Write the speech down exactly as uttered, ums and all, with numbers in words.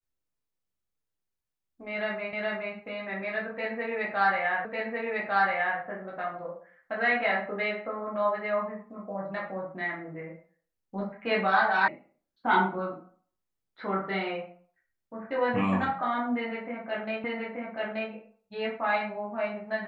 मेरा भी सेम है। मेरा तो तेरे से भी बेकार है यार, तेरे से भी बेकार है यार, सच बताऊं तो। पता है क्या, सुबह एक तो नौ बजे ऑफिस में पहुंचना पहुंचना है मुझे। उसके बाद आज शाम को छोड़ते हैं। उसके बाद इतना हाँ। काम दे देते हैं करने दे देते हैं करने के, ये फाइल वो फाइल, इतना